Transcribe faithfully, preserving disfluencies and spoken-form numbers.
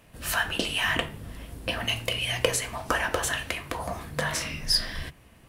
familiar. Es una actividad que hacemos para pasar tiempo juntas. Eso.